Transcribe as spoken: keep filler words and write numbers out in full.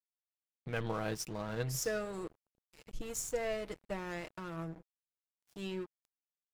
memorized line. So he said that um, he